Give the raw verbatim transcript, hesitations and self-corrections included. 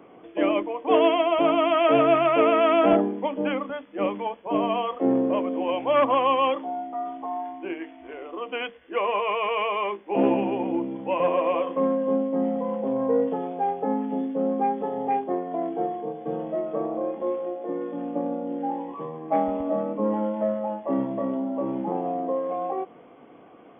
Se agotar, con ser de se agotar, a tu amar, de ser de se agotar.